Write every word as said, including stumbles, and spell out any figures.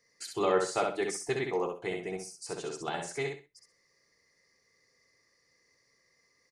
Explore subjects typical of paintings such as landscape,